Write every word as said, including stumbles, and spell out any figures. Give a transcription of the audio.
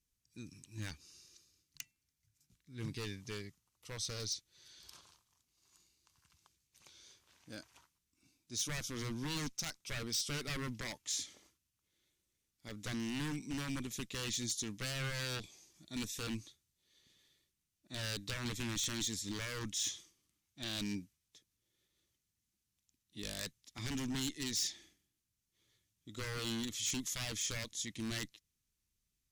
yeah, lubricated the crosshairs. Yeah, this rifle is a real tack driver straight out of the box. I've done no, no modifications to the barrel, anything. Uh, the only thing I changed is the loads, and yeah, at one hundred meters, you're going, if you shoot five shots, you can make